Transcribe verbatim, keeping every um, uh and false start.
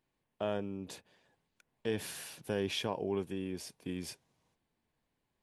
And if they shut all of these these